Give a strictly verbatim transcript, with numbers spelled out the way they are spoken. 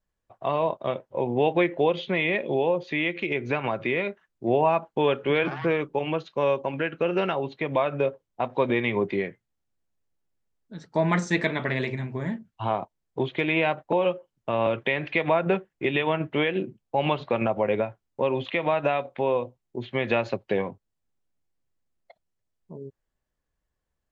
अ, अ, वो कोई कोर्स नहीं है, वो सीए की एग्जाम आती है। वो आप ट्वेल्थ कॉमर्स कंप्लीट कर दो ना, उसके बाद आपको देनी होती है। कॉमर्स से करना पड़ेगा लेकिन हमको है। हाँ, उसके लिए आपको टेंथ के बाद इलेवन ट्वेल्व कॉमर्स करना पड़ेगा, और उसके बाद आप अ, उसमें जा सकते हो।